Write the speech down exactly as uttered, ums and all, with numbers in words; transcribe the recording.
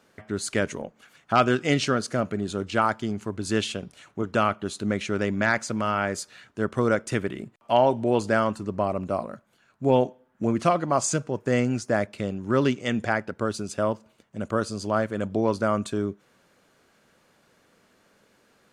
doctor's schedule, how the insurance companies are jockeying for position with doctors to make sure they maximize their productivity. All boils down to the bottom dollar. Well, when we talk about simple things that can really impact a person's health and a person's life, and it boils down to